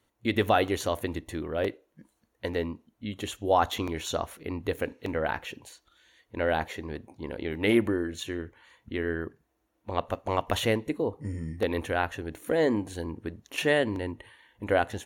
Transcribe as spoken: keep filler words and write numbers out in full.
you divide yourself into two, right? And then you're just watching yourself in different interactions. Interaction with, you know, your neighbors, your your mga, mga pasyente ko. Mm-hmm. Then interaction with friends and with Chen and interactions